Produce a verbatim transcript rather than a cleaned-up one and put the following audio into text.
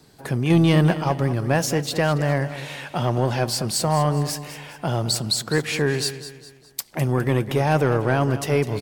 communion. I'll bring a message down there. Um, we'll have some songs, um, some scriptures, and we're going to gather around the table